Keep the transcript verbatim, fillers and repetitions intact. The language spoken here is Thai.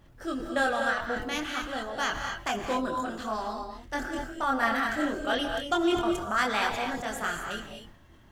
คือเดินลงมาปุ๊บแม่ทักเลยว่าแบบแต่งตัวเหมือนคนท้องแต่คือตอนนั้นอะคือหนูก็รีบต้องรีบออกจากบ้านแล้วเพราะมันจะสาย